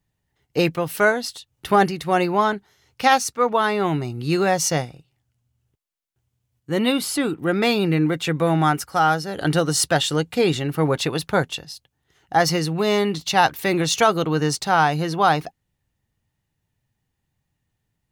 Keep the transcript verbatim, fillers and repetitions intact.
April first, twenty twenty-one, Casper, Wyoming, U S A. The new suit remained in Richard Beaumont's closet until the special occasion for which it was purchased. As his wind-chapped fingers struggled with his tie, his wife